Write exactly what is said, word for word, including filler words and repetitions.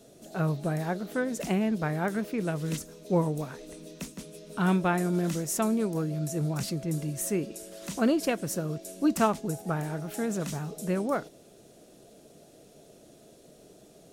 of biographers and biography lovers worldwide. I'm bio member Sonia Williams in Washington, D C On each episode, we talk with biographers about their work.